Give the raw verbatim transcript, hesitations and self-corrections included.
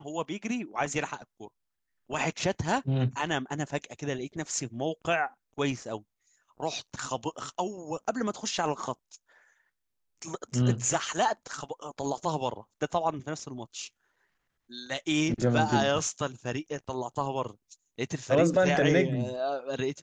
هو بيجري وعايز يلحق الكوره، واحد شاتها. مم. انا انا فجاه كده لقيت نفسي في موقع كويس قوي، رحت خب... او قبل ما تخش على الخط طل- مم. اتزحلقت خب... طلعتها بره. ده طبعا في نفس الماتش. لقيت جامد بقى يا جدا. اسطى الفريق طلعتها بره، لقيت الفريق خلاص بقى انت بتاعي النجم. آه، لقيت